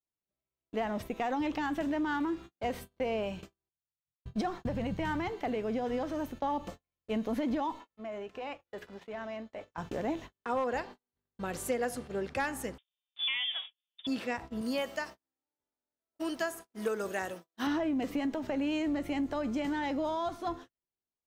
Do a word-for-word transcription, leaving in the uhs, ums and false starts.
Le diagnosticaron el cáncer de mama. Este, yo, definitivamente, le digo yo, Dios hace todo. Y entonces yo me dediqué exclusivamente a Fiorella. Ahora, Marcela superó el cáncer. Hija y nieta, juntas lo lograron. Ay, me siento feliz, me siento llena de gozo.